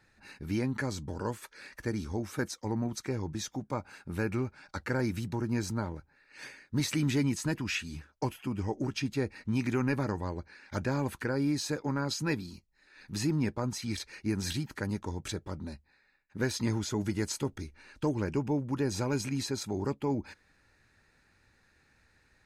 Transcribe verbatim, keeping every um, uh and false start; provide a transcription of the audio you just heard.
Věnka Zborov, který houfec olomouckého biskupa vedl a kraj výborně znal. Myslím, že nic netuší, odtud ho určitě nikdo nevaroval a dál v kraji se o nás neví. V zimě pancíř jen zřídka někoho přepadne. Ve sněhu jsou vidět stopy, touhle dobou bude zalezlý se svou rotou